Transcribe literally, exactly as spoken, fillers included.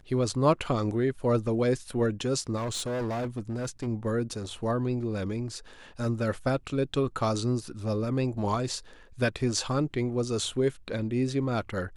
He was not hungry, for the wastes were just now so alive with nesting birds and swarming lemmings, and their fat little cousins, the lemming mice, that his hunting was a swift and easy matter.